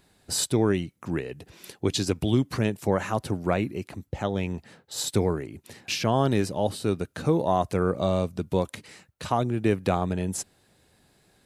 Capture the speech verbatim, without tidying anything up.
Story Grid, which is a blueprint for how to write a compelling story. Sean is also the co-author of the book Cognitive Dominance.